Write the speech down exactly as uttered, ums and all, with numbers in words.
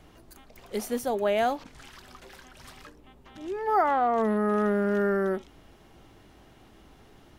Is this a whale?